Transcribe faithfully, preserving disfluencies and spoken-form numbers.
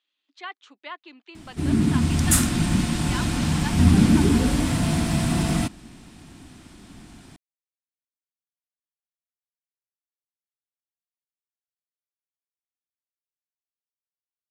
च्या छुप्या किमतींबद्दल सांगितलं.